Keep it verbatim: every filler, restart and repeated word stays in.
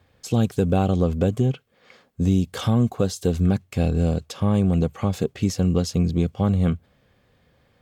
It's like the Battle of Badr, the conquest of Mecca, the time when the Prophet, peace and blessings be upon him,